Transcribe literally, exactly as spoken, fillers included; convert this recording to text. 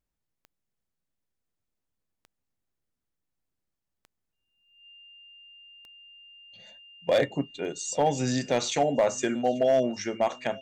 Bah écoute, euh, sans hésitation, bah, c'est le moment où je marque un